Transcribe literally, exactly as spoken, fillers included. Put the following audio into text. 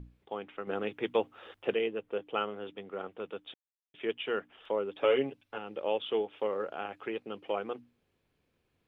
point for many people today that the planning has been granted. It's a future for the town and also for uh, creating employment.